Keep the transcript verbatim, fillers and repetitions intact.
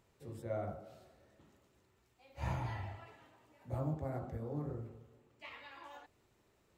O sea, vamos para peor.